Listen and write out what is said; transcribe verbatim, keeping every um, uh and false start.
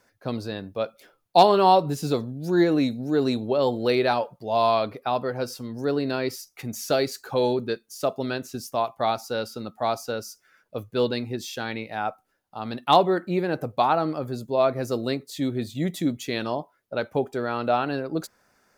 comes in. But all in all, this is a really, really well laid out blog. Albert has some really nice, concise code that supplements his thought process and the process of building his Shiny app. Um, and Albert, even at the bottom of his blog, has a link to his YouTube channel that I poked around on, and it looks